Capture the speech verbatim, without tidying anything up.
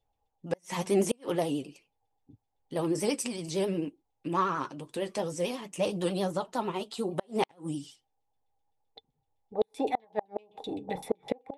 بس هتنزلي قليل. لو نزلتي الجيم مع دكتور التغذية هتلاقي الدنيا ظابطة معاكي وباينة قوي. بصي انا فاهماكي، بس الفكره